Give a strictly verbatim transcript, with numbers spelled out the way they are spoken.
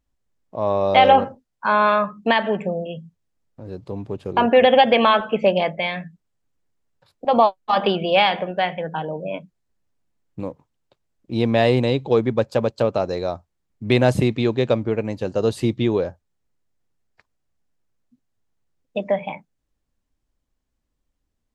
चलो। और आ, मैं पूछूंगी। अच्छा तुम पूछोगे। कंप्यूटर का दिमाग किसे कहते हैं? तो बहुत, बहुत इजी है, तुम तो ऐसे बता लोगे। नो, ये मैं ही नहीं, कोई भी बच्चा बच्चा बता देगा। बिना सीपीयू के कंप्यूटर नहीं चलता, तो सीपीयू है। ये तो है।